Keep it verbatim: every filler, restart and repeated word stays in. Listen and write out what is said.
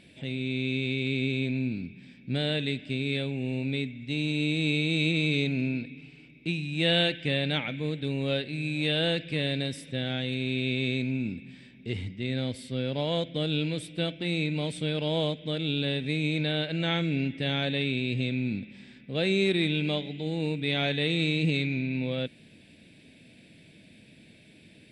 مالك يوم الدين إياك نعبد وإياك نستعين اهدنا الصراط المستقيم صراط الذين أنعمت عليهم غير المغضوب عليهم ولا